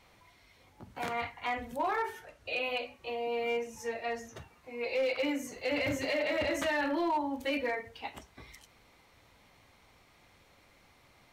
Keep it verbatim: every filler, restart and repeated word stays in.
Uh, and Wharf is is is is is a little bigger cat.